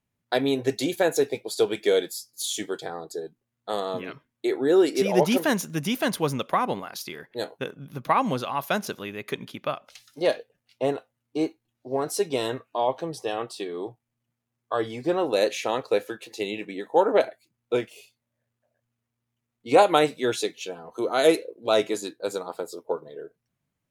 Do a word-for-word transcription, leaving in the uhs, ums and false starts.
I mean, the defense I think will still be good. It's super talented. Um, yeah. It really see it the defense. Comes... The defense wasn't the problem last year. No, the the problem was offensively they couldn't keep up. Yeah, and it once again all comes down to: are you going to let Sean Clifford continue to be your quarterback? Like, you got Mike Yurcich now, who I like as a, as an offensive coordinator.